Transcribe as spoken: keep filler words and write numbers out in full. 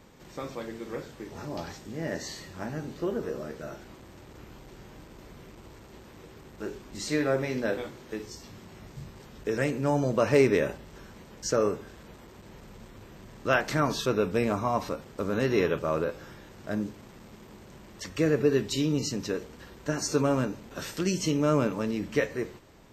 Sounds like a good recipe. Oh, I, yes. I hadn't thought of it like that. But you see what I mean? That yeah. it's it ain't normal behavior. So that accounts for the being a half of an idiot about it. And to get a bit of genius into it, that's the moment, a fleeting moment when you get the